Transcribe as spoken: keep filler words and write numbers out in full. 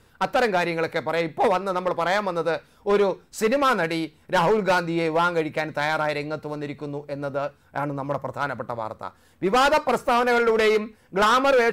അത്തരം കാര്യങ്ങളൊക്കെ പറയാം. ഇപ്പോൾ വന്ന് നമ്മൾ പറയാൻ വന്നത് ഒരു സിനിമാ നടി രാഹുൽ ഗാന്ധിയെ വിവാഹം കഴിക്കാൻ തയ്യാറായി രംഗത്ത് വന്നിരിക്കുന്നു എന്നത് ആണ് നമ്മുടെ പ്രധാനപ്പെട്ട വാർത്ത. വിവാദ പ്രസ്താവനകളിലൂടെയും ഗ്ലാമർ